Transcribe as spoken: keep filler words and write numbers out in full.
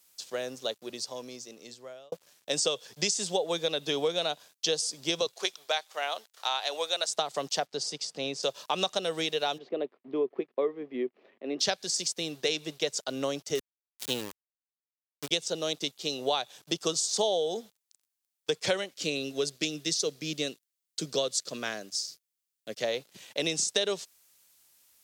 friends, like with his homies in Israel. And so this is what we're going to do. We're going to just give a quick background, uh, and we're going to start from chapter sixteen. So I'm not going to read it. I'm just going to do a quick overview. And in chapter sixteen, David gets anointed king. He gets anointed king. Why? Because Saul, the current king, was being disobedient to God's commands. Okay? And instead of